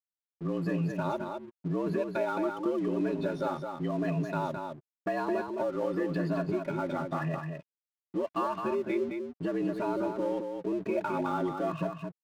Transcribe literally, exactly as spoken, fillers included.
روز حساب، روز قیامت کو یوم جزا، یوم حساب، قیامت اور روز جزا بھی کہا جاتا ہے۔ وہ آخری دن جب انسانوں کو ان کے اعمال کا حق